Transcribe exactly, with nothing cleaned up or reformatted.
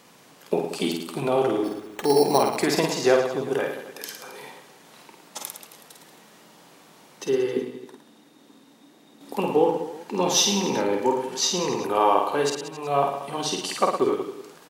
大きくなると、まあ、きゅうセンチ弱ぐらいですかね。でこのボールの芯がねボールの芯が回芯がよんシー規格